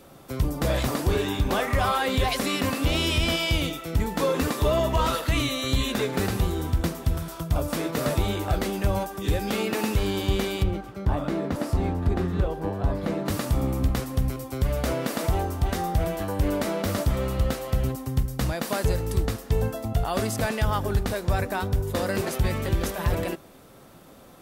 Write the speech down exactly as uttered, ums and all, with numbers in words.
وحوي مرة يعذرني لبو لبو باقي يدقني أفكاري أمينو يمينني أنا بسكر له أحبني My father too أوريس كان يها قول التكبار كا فورن respect المستحق